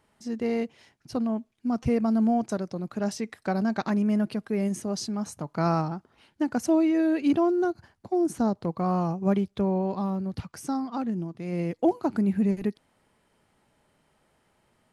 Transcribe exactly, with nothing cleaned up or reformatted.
でその、まあ、定番のモーツァルトのクラシックからなんかアニメの曲演奏しますとか、なんかそういういろんなコンサートが割とあのたくさんあるので、音楽に触れる